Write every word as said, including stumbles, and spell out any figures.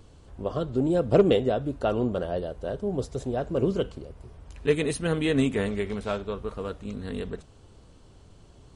वहां दुनिया भर में जब भी कानून बनाया जाता है तो वो मुस्तस्नियात मलहूज रखी जाती है। लेकिन इसमें हम ये नहीं कहेंगे कि मिसाल के तौर पर खवातीन हैं या बच्चे